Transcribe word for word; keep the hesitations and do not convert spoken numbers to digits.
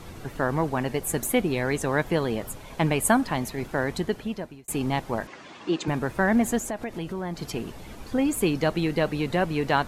a firm or one of its subsidiaries or affiliates, and may sometimes refer to the P W C network. Each member firm is a separate legal entity. Please see w w w dot